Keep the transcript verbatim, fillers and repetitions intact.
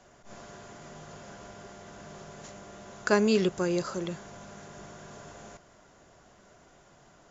камиле поехали